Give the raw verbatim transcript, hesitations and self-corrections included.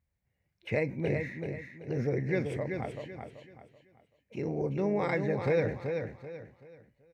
çekmiş, kızılcık sopası ki vurdum ağaca tır,